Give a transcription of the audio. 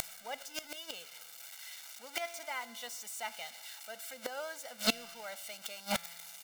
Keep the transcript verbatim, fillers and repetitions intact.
What do you need? We'll get to that in just a second. But for those of you who are thinking,